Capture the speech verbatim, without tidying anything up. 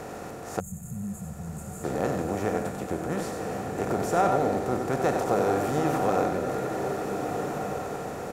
de bouger un tout petit peu plus. Et comme ça, bon, on peut peut-être vivre